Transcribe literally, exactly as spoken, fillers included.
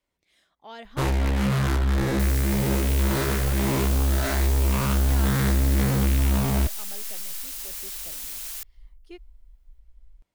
और हम अमल करने की कोशिश करेंगे।